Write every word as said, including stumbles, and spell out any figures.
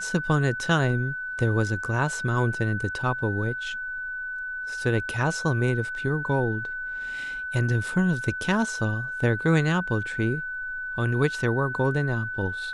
Once upon a time, there was a glass mountain at the top of which stood a castle made of pure gold, and in front of the castle there grew an apple tree on which there were golden apples.